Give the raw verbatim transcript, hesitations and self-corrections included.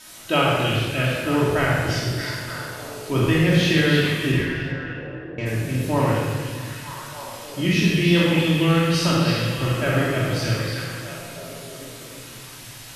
doctors at four practices. What they have shared is and informative. You should be able to learn something from every episode.